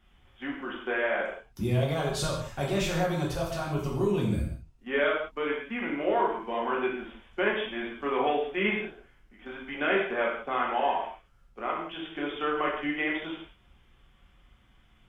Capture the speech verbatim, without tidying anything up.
super sad. Yeah, I got it. So I guess you're having a tough time with the ruling then. Yeah, but it's even more of a bummer that the suspension is for the whole season, because it'd be nice to have the time off. But I'm just going to serve my two games.